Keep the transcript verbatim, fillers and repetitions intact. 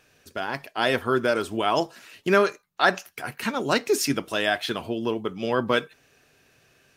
back. I have heard that as well. You know, I'd I kind of like to see the play action a whole little bit more, but